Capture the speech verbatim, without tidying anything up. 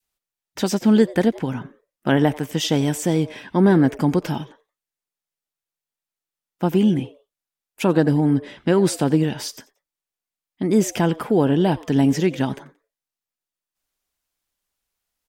Trots att hon litade på dem var det lätt att försäga sig om ämnet kom på tal. Vad vill ni? Frågade hon med ostadig röst. En iskall kår löpte längs ryggraden.